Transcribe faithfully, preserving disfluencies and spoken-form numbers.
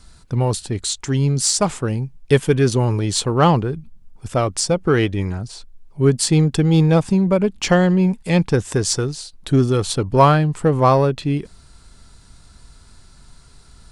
the most extreme suffering, if it is only surrounded, without separating us, would seem to me nothing but a charming antithesis to the sublime frivolity